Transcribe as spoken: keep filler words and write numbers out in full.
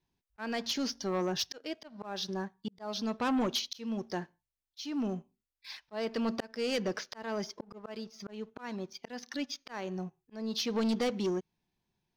Она чувствовала, что это важно и должно помочь чему-то. Чему? Поэтому так и эдак старалась уговорить свою память раскрыть тайну, но ничего не добилась.